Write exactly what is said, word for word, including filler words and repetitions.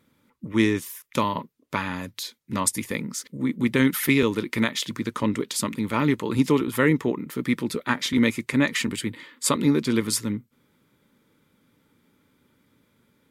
with dark, bad, nasty things. We we don't feel that it can actually be the conduit to something valuable. He thought it was very important for people to actually make a connection between something that delivers them